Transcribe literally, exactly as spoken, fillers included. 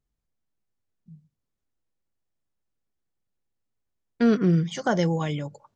응, 응, 휴가 내고 가려고.